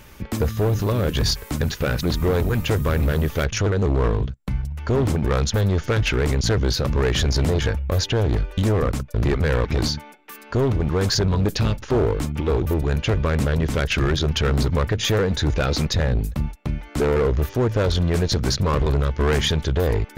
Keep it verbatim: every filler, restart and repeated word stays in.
The fourth largest and fastest growing wind turbine manufacturer in the world. Goldwind runs manufacturing and service operations in Asia, Australia, Europe, and the Americas. Goldwind ranks among the top four global wind turbine manufacturers in terms of market share in two thousand ten. There are over four thousand units of this model in operation today,